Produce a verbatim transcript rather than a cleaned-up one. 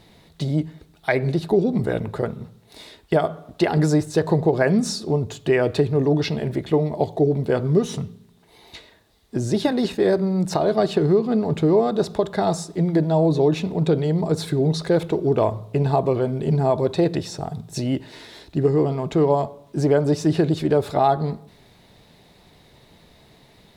die eigentlich gehoben werden können. Ja, die angesichts der Konkurrenz und der technologischen Entwicklung auch gehoben werden müssen. Sicherlich werden zahlreiche Hörerinnen und Hörer des Podcasts in genau solchen Unternehmen als Führungskräfte oder Inhaberinnen, Inhaber tätig sein. Sie, liebe Hörerinnen und Hörer, Sie werden sich sicherlich wieder fragen,